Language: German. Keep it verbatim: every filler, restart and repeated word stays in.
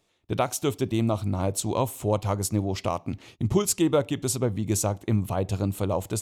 Der DAX dürfte demnach nahezu auf Vortagesniveau starten. Impulsgeber gibt es aber wie gesagt im weiteren Verlauf des